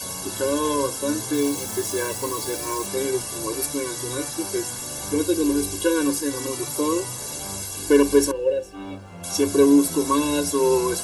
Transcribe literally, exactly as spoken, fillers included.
escuchado bastante, empecé a conocer nuevos géneros como esos que me mencionaste, pues yo antes de los escuchaba, no sé, no me gustaba, pero pues ahora sí siempre busco más o